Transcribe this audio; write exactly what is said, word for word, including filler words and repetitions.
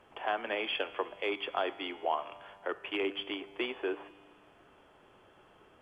contamination from H I V one. Her PhD thesis